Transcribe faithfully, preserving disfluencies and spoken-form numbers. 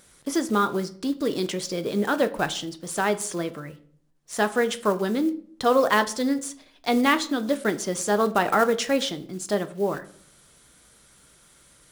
Missus Mott was deeply interested in other questions besides slavery: suffrage for women, total abstinence, and national differences settled by arbitration instead of war.